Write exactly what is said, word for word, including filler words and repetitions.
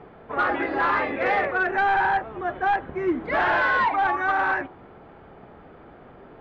भारत माता की जय। भारत